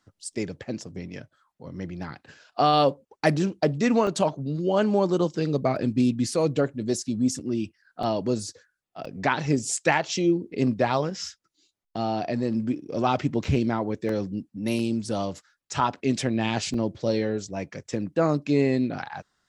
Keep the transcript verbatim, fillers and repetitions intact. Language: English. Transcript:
state of Pennsylvania, or maybe not. Uh, I do. I did want to talk one more little thing about Embiid. We saw Dirk Nowitzki recently uh, was uh, got his statue in Dallas, uh, and then we, a lot of people came out with their names of top international players like uh, Tim Duncan, uh,